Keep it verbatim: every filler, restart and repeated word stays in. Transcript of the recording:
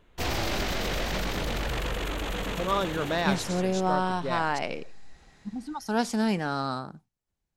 Put on your え、mask そ and れ start は、the は gas. い。私もそれはしないな。